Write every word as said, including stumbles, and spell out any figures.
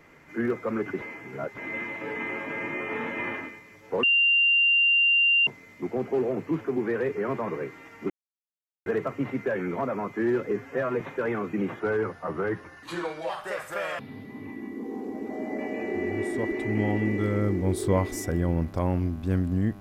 Pur comme le Christ. Pour nous contrôlerons tout ce que vous verrez et entendrez. Vous allez participer à une grande aventure et faire l'expérience du mystère avec Kilowatt F M. Bonsoir tout le monde, bonsoir, ça y est on entend, bienvenue